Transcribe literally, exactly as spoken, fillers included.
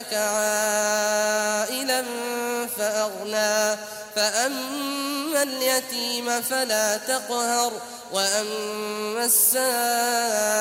عائلا فأغنى فأما اليتيم فلا تقهر وأما السائل